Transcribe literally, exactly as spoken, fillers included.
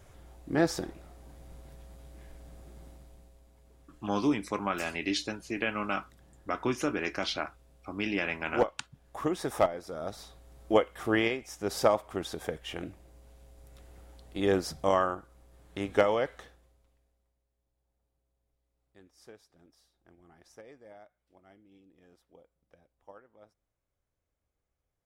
missing. Modu informalean iristen ziren ona, bakoitza bere kasa, familiarengana. What crucifies us, what creates the self-crucifixion, is our egoic insistence. And when I say that, what I mean is what that part of us